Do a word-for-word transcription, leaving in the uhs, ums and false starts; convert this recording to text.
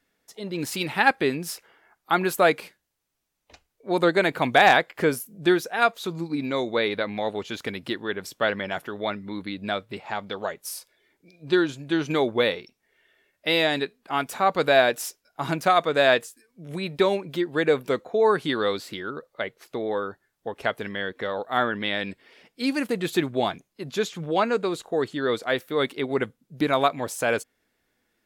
ending scene happens, I'm just like, well, they're going to come back, because there's absolutely no way that Marvel's just going to get rid of Spider-Man after one movie now that they have the rights. There's there's no way. And on top of that, on top of that, we don't get rid of the core heroes here, like Thor or Captain America or Iron Man. Even if they just did one, just one of those core heroes, I feel like it would have been a lot more satisfying.